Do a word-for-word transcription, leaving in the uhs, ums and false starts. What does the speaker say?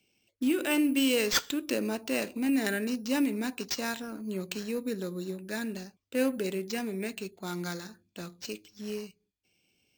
U N B S tute matek me neno ni jami ma kicato nyo kiyubo i lobo Uganda pe obedo jami me kikwangala dok cik ye.